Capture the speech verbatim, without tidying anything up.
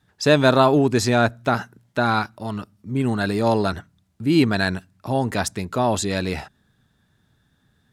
Sen verran uutisia, että tämä on minun eli Jollen viimeinen Honcastin kausi, eli